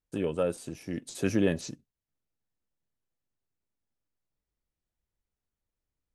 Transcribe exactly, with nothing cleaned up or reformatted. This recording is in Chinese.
是有在持续持续练习。